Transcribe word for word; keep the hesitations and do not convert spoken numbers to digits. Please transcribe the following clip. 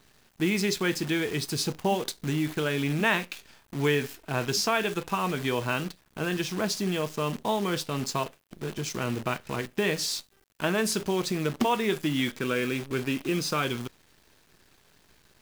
the easiest way to do it is to support the ukulele neck with uh, the side of the palm of your hand, and then just resting your thumb almost on top, but just round the back like this, and then supporting the body of the ukulele with the inside of the